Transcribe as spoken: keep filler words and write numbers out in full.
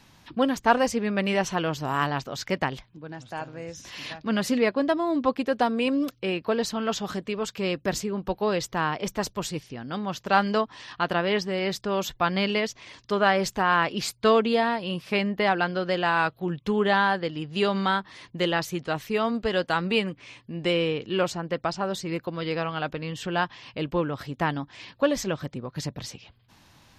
Buenas tardes y bienvenidas a, los, a las dos. ¿Qué tal? Buenas tardes. Gracias. Bueno, Silvia, cuéntame un poquito también eh, cuáles son los objetivos que persigue un poco esta, esta exposición, ¿no? Mostrando a través de estos paneles toda esta historia ingente, hablando de la cultura, del idioma, de la situación, pero también de los antepasados y de cómo llegaron a la península el pueblo gitano. ¿Cuál es el objetivo que se persigue?